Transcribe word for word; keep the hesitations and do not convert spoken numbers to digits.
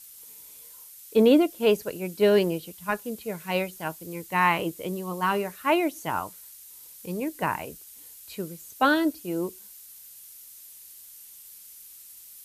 In either case, what you're doing is you're talking to your higher self and your guides, and you allow your higher self and your guides to respond to you